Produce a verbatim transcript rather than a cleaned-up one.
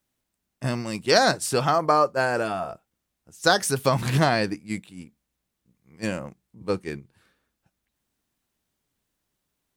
And I'm like, yeah, so how about that uh, saxophone guy that you keep, you know, booking?